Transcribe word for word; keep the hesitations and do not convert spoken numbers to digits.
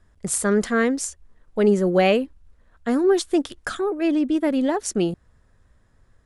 And sometimes, when he's away, I almost think it can't really be that he loves me.